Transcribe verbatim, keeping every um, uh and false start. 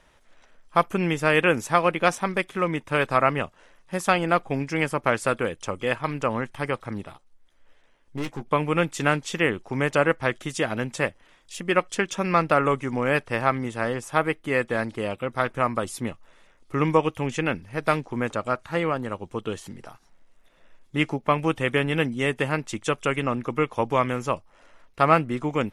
하푼 미사일은 사거리가 삼백 킬로미터에 달하며 해상이나 공중에서 발사돼 적의 함정을 타격합니다. 미 국방부는 지난 칠일 구매자를 밝히지 않은 채 십일억 칠천만 달러 규모의 대함미사일 사백 기에 대한 계약을 발표한 바 있으며 블룸버그 통신은 해당 구매자가 타이완이라고 보도했습니다. 미 국방부 대변인은 이에 대한 직접적인 언급을 거부하면서 다만 미국은